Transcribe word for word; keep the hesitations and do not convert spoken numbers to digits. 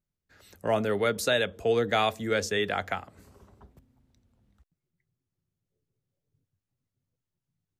or on their website at polar golf U S A dot com.